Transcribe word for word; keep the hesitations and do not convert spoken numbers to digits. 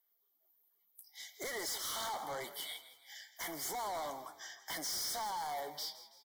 It is heartbreaking and wrong and sad